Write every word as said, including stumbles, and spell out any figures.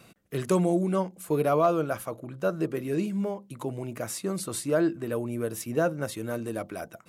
El tomo uno fue grabado en la Facultad de Periodismo y Comunicación Social de la Universidad Nacional de La Plata.